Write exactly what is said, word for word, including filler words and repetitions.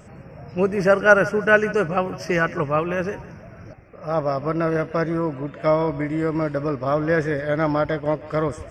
મોદી સરકારે છૂટા લીધો ભાવ છે આટલો ભાવ લે છે? આ ભાભરના વેપારીઓ ગુટખાઓ બીડીઓમાં ડબલ ભાવ લે છે, એના માટે કોઈક કરો.